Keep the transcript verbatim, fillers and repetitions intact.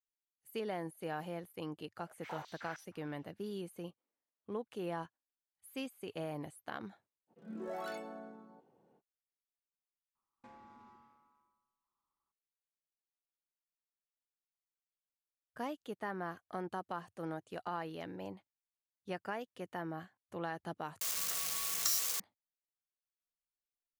Silensio Helsinki kaksituhattakaksikymmentäviisi. Lukija Sissi Enestam. Kaikki tämä on tapahtunut jo aiemmin, ja kaikki tämä tulee tapahtumaan.